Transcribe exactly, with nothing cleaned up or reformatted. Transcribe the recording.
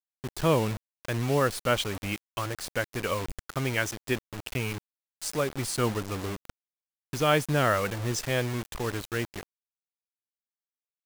The tone, and more especially the unexpected oath, coming as it did from Kane, slightly sobered Leloup. His eyes narrowed, and his hand moved toward his rapier.